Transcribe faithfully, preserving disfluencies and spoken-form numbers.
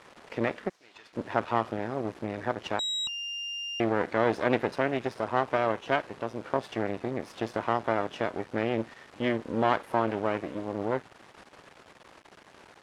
connect with me, just have half an hour with me and have a chat, see where it goes. And if it's only just a half hour chat, it doesn't cost you anything, it's just a half hour chat with me, and you might find a way that you want to work.